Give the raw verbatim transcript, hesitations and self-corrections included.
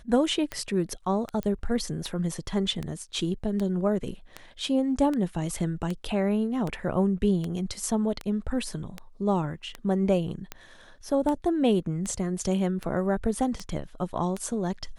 Though she extrudes all other persons from his attention as cheap and unworthy, she indemnifies him by carrying out her own being into somewhat impersonal, large, mundane, so that the maiden stands to him for a representative of all select